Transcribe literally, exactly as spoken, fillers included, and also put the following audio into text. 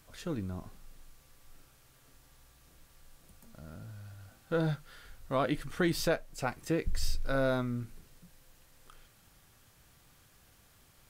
Surely not. Uh, uh, right, you can preset tactics. Um,